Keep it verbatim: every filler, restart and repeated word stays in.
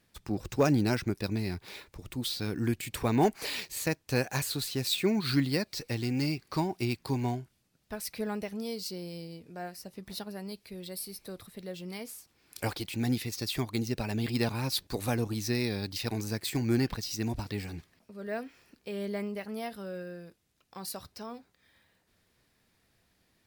Pour toi, Nina, je me permets pour tous le tutoiement. Cette association, Juliette, elle est née quand et comment ? Parce que l'an dernier, j'ai, bah, ça fait plusieurs années que j'assiste au Trophée de la Jeunesse. Alors, qui est une manifestation organisée par la mairie d'Arras pour valoriser euh, différentes actions menées précisément par des jeunes. Voilà. Et l'année dernière, euh, en sortant,